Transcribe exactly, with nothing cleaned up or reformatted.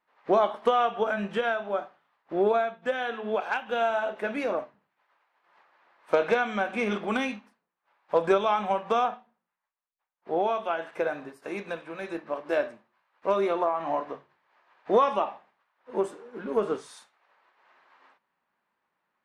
وأقطاب وأنجاب وأبدال وحاجة كبيرة. فجاء جه الجنيد رضي الله عنه وارضاه ووضع الكلام ده، سيدنا الجنيد البغدادي رضي الله عنه وارضاه وضع الأسس